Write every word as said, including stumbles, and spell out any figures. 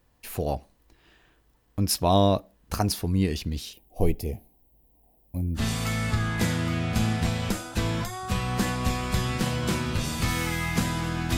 vor. Und zwar transformiere ich mich heute. Und